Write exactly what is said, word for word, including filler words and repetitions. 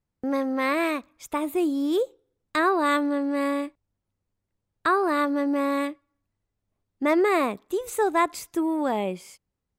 Mamã, estás aí? Olá, mamã. Olá, mamã. Mamã, tive saudades tuas.